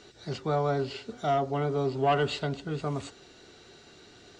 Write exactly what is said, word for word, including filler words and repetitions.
as well as uh, one of those water sensors on the